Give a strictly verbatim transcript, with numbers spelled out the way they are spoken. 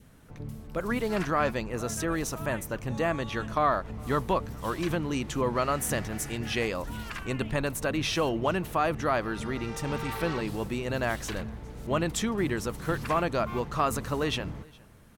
But reading and driving is a serious offense that can damage your car, your book, or even lead to a run-on sentence in jail. Independent studies show one in five drivers reading Timothy Finley will be in an accident. One in two readers of Kurt Vonnegut will cause a collision.